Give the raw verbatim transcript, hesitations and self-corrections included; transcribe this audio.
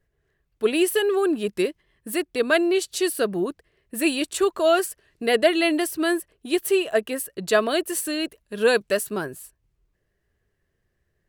پولیسَن ووٚن یہِ تہِ زِ تِمَن نِش چھِ ثوبوٗت زِ یہِ چھُکھ ٲس نیدرلینڈس منٛز یِژھٕے أکِس جمٲژ سۭتۍ رٲبطس منٛز۔